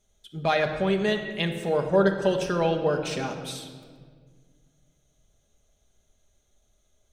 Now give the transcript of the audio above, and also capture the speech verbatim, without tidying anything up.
by appointment and for horticultural workshops.